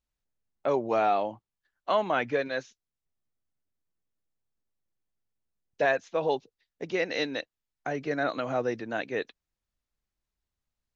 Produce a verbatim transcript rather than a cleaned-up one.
Oh wow. Oh my goodness. That's the whole again and again I don't know how they did not get